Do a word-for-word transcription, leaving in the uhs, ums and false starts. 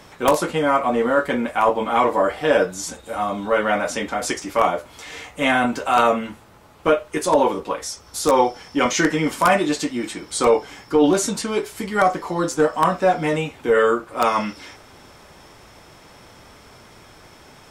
It also came out on the American album Out of Our Heads, um, right around that same time, sixty-five. And, um, but it's all over the place. So, you know, I'm sure you can even find it just at YouTube. So go listen to it, figure out the chords. There aren't that many. They're, um,